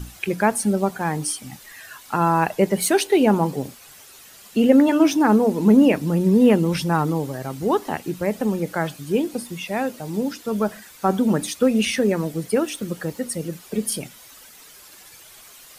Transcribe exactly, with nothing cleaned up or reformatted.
откликаться на вакансии. А это все, что я могу? Или мне нужна новая, мне, мне нужна новая работа, и поэтому я каждый день посвящаю тому, чтобы подумать, что еще я могу сделать, чтобы к этой цели прийти.